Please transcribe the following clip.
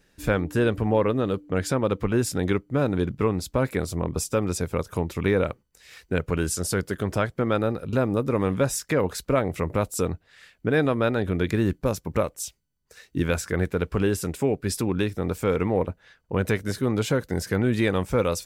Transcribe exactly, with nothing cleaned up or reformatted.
Femtiden på morgonen uppmärksammade polisen en grupp män vid Brunnsparken som man bestämde sig för att kontrollera. När polisen sökte kontakt med männen lämnade de en väska och sprang från platsen, men en av männen kunde gripas på plats. I väskan hittade polisen två pistolliknande föremål och en teknisk undersökning ska nu genomföras